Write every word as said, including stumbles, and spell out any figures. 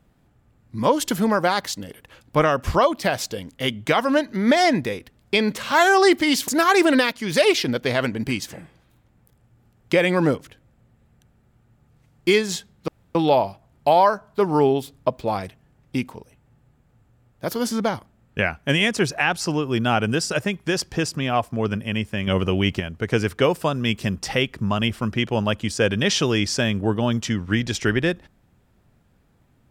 most of whom are vaccinated, but are protesting a government mandate entirely peaceful. It's not even an accusation that they haven't been peaceful. Getting removed. Is the law, are the rules applied equally? That's what this is about. Yeah, and the answer is absolutely not. And this, I think this pissed me off more than anything over the weekend, because if GoFundMe can take money from people, and like you said initially saying we're going to redistribute it,